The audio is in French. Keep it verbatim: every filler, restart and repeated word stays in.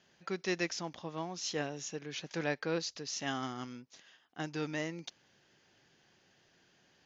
À côté d'Aix-en-Provence, il y a c'est le château Lacoste, c'est un, un domaine